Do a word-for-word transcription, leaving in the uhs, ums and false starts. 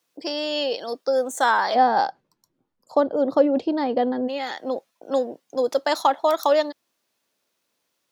พี่หนูตื่นสายอะคนอื่นเขาอยู่ที่ไหนกันนะเนี่ยหนูหนูหนูจะไปขอโทษเขายังไง